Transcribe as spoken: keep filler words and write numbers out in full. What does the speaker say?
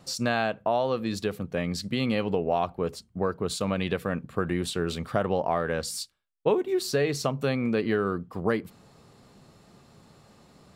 S N E T, all of these different things, being able to walk with, work with so many different producers, incredible artists. What would you say something that you're grateful